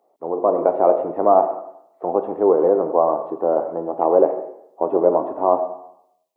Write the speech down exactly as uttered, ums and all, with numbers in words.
侬勿是帮人家写了请帖吗？送好请帖回来个辰光，记得拿侬带回来，好久勿要忘记他。